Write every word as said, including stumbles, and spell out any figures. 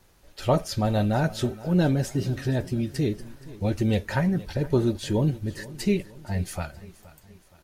Trotz meiner nahezu unermesslichen Kreativität wollte mir keine Präposition mit T einfallen.